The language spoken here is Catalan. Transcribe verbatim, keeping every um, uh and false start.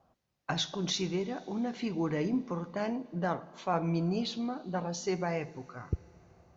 Es considera una figura important del feminisme de la seva època.